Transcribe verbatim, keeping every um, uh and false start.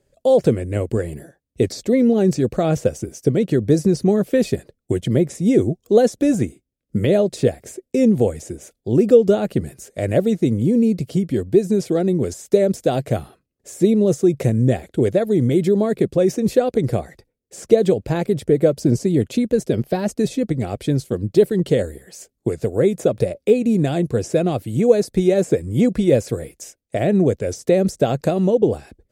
Ultimate no-brainer. It streamlines your processes to make your business more efficient, which makes you less busy. Mail checks, invoices, legal documents, and everything you need to keep your business running with Stamps dot com. Seamlessly connect with every major marketplace and shopping cart. Schedule package pickups and see your cheapest and fastest shipping options from different carriers, with rates up to eighty-nine percent off U S P S and U P S rates. And with the Stamps dot com mobile app,